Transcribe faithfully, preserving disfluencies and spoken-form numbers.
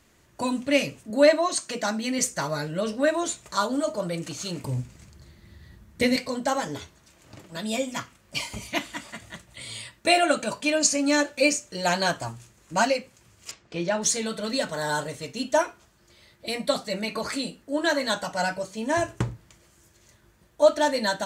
Compré huevos que también estaban, los huevos a uno con veinticinco. Te descontaban nada, una mierda. Pero lo que os quiero enseñar es la nata, ¿vale? Que ya usé el otro día para la recetita. Entonces me cogí una de nata para cocinar, otra de nata